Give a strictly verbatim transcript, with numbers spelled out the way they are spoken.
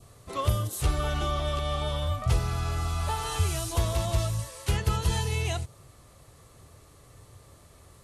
Consuelo.